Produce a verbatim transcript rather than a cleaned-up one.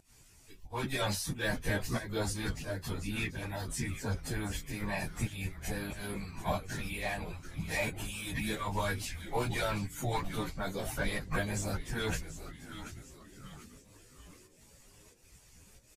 hogyan született meg az ötlet, hogy Ében a cica történetét Adrien megírja, vagy hogyan fordult meg a fejedben ez a történet?